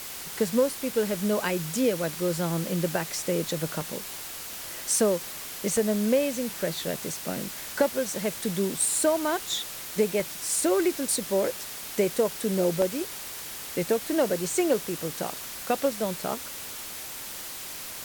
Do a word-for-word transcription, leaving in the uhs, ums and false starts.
because most people have no idea what goes on in the backstage of a couple. So it's an amazing pressure at this point. Couples have to do so much, they get so little support, they talk to nobody. They talk to nobody. Single people talk. Couples don't talk.